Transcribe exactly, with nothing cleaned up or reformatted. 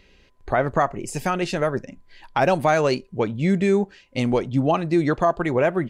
Private property. It's the foundation of everything. I don't violate what you do and what you want to do, your property, whatever.